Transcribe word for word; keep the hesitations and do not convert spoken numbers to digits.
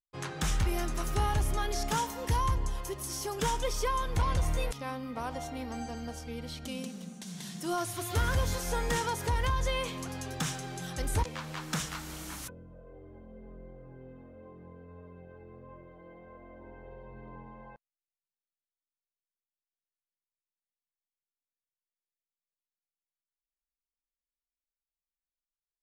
Wie ein Parfum, das man nicht kaufen kann, fühlt sich unglaublich an, weil es, nie an, weil es niemand anders wie dich gibt. Du hast was Magisches an dir, was keiner sieht. Ein Ze